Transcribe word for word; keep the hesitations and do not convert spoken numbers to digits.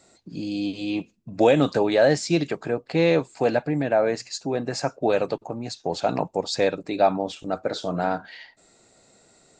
Y bueno, te voy a decir, yo creo que fue la primera vez que estuve en desacuerdo con mi esposa, no por ser, digamos, una persona